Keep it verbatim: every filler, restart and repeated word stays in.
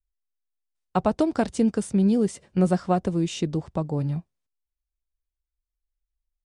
А потом картинка сменилась на захватывающий дух погоню.